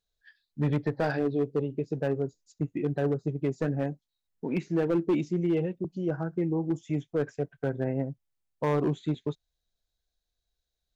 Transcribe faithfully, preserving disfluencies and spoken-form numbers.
विविधता है, जो एक तरीके से डाइवर्सिफि डाइवर्सिफिकेशन है, वो इस लेवल पे इसीलिए है क्योंकि यहाँ के लोग उस चीज को एक्सेप्ट कर रहे हैं और उस चीज को